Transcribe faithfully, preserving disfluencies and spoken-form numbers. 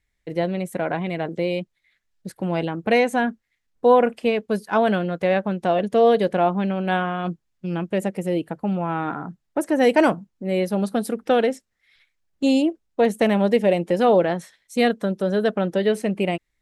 de administradora general de, pues como de la empresa, porque, pues, ah, bueno, no te había contado del todo, yo trabajo en una, una empresa que se dedica como a, pues que se dedica, no, eh, somos constructores y pues tenemos diferentes obras, ¿cierto? Entonces de pronto ellos sentirán